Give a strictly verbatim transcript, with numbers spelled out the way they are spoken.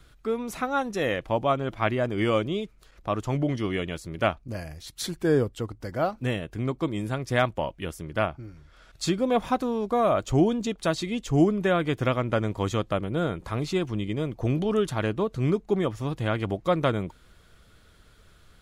적금 상한제 법안을 발의한 의원이 바로 정봉주 의원이었습니다. 네, 십칠 대였죠 그때가. 네, 등록금 인상 제한법이었습니다. 음. 지금의 화두가 좋은 집 자식이 좋은 대학에 들어간다는 것이었다면은 당시의 분위기는 공부를 잘해도 등록금이 없어서 대학에 못 간다는